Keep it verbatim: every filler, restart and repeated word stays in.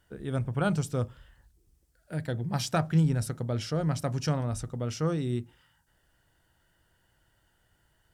Ивент популярен, то, что как бы масштаб книги настолько большой, масштаб ученого настолько большой, и